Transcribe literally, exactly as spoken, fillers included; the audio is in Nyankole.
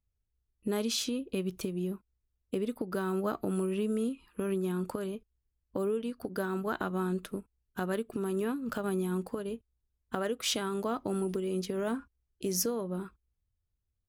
narishi ebitebyo ebirikugambwa omu rurimi rw'Orunyankore oruri kugambwa abantu abarikumanywa nk'Abanyankore abarikushangwa omu Burengyerwa Izooba.